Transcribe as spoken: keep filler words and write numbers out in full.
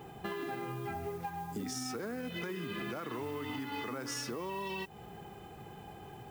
И с этой дороги просек